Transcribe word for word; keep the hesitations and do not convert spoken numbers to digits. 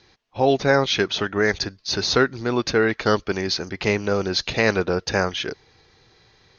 Whole townships were granted to certain military companies and became known as Canada Township.